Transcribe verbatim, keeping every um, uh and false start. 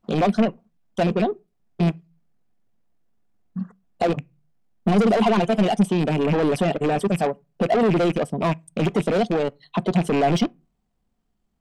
يعني درجه حراره تمام كده. ايوه انا عايزه اول حاجه عملتها كان الاكل سين ده اللي هو السويت السويت سوا، كانت اول بدايتي اصلا. اه جبت الفراخ وحطيتها في النشا